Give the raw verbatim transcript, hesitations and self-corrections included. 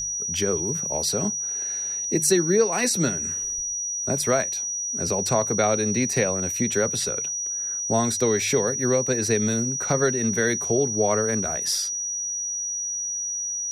Jove also. It's a real ice moon. That's right, as I'll talk about in detail in a future episode. Long story short, Europa is a moon covered in very cold water and ice.